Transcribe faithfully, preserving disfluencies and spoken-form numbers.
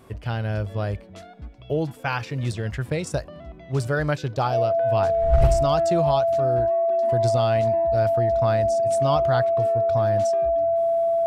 it kind of like old-fashioned user interface that was very much a dial-up vibe. It's not too hot for, for design uh, for your clients. It's not practical for clients.